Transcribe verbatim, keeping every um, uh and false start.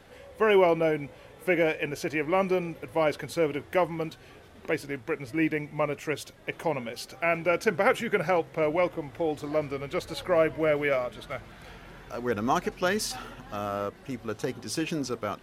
Very well known figure in the City of London, advised Conservative government, basically Britain's leading monetarist economist. And uh, Tim, perhaps you can help uh, welcome Paul to London and just describe where we are just now. Uh, we're in a marketplace. Uh, people are taking decisions about